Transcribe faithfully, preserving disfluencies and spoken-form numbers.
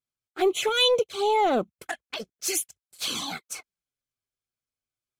I'm trying to care, but I just can't.